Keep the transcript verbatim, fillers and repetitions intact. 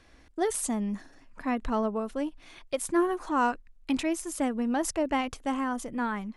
"Listen," cried Paula Wolfley. "It's nine o'clock, and Teresa said we must go back to the house at nine.